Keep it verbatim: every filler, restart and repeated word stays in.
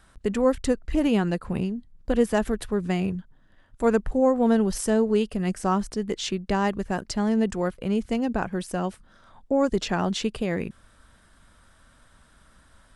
The dwarf took pity on the queen, but his efforts were vain, for the poor woman was so weak and exhausted that she died without telling the dwarf anything about herself or the child she carried.